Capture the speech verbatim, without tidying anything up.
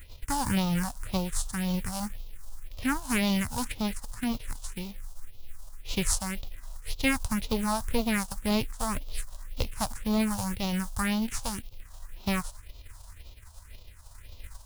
Short name, please, Anita. Caroline okay for patiently, she said, still pointing wiping out the great lights that kept you in again the brain sleep. Yeah.